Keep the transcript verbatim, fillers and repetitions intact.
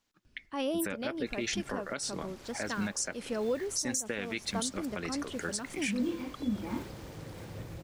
I ain't the in any application for asylum has been accepted, since they are victims of political persecution.